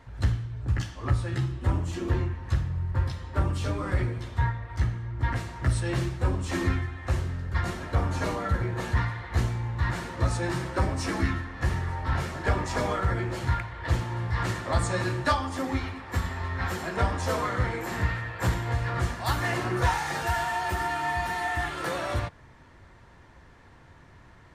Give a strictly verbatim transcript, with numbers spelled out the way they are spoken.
Well, I say, don't you weep, don't you worry. I say, don't you weep, don't you worry. Well, I said, don't you weep, don't you worry. Well, I said, don't you weep, and don't you worry. I'm in bed.